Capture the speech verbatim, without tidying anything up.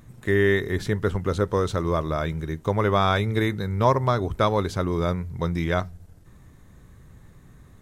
que eh, siempre es un placer poder saludarla, Ingrid. ¿Cómo le va, Ingrid? Norma, Gustavo le saludan. Buen día.